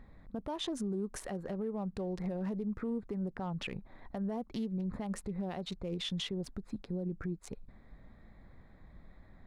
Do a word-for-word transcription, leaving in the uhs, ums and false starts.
Natasha's looks, as everyone told her, had improved in the country, and that evening, thanks to her agitation, she was particularly pretty.